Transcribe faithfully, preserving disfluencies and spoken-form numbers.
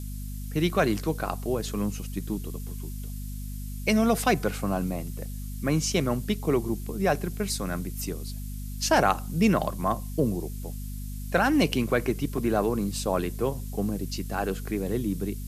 per i quali il tuo capo è solo un sostituto dopo tutto. E non lo fai personalmente, ma insieme a un piccolo gruppo di altre persone ambiziose. Sarà, di norma, un gruppo. Tranne che in qualche tipo di lavoro insolito, come recitare o scrivere libri,